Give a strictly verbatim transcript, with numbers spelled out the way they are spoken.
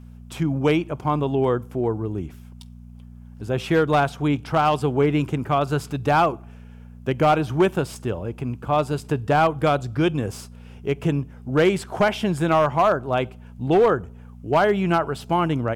to wait upon the Lord for relief. As I shared last week, trials of waiting can cause us to doubt that God is with us still. It can cause us to doubt God's goodness. It can raise questions in our heart like, Lord, why are you not responding right